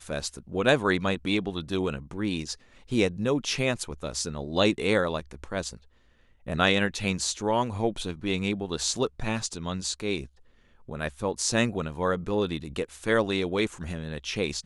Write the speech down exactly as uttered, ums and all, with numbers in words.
fest that whatever he might be able to do in a breeze, he had no chance with us in a light air like the present, and I entertained strong hopes of being able to slip past him unscathed, when I felt sanguine of our ability to get fairly away from him in a chase,